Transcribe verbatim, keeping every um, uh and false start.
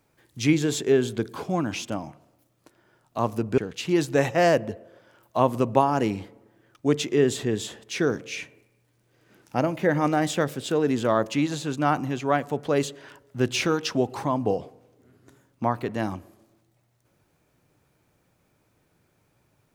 Jesus is the cornerstone of the church. He is the head of the body, which is His church. I don't care how nice our facilities are. If Jesus is not in His rightful place, the church will crumble. Mark it down.